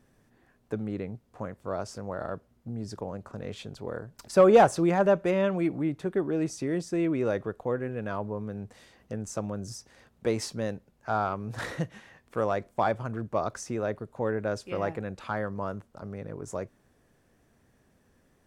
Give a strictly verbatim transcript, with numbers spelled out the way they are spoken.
the meeting point for us and where our musical inclinations were. So yeah, so we had that band. We we took it really seriously. We like recorded an album in in someone's basement um, for like five hundred bucks. He like recorded us for yeah. like an entire month. I mean, it was like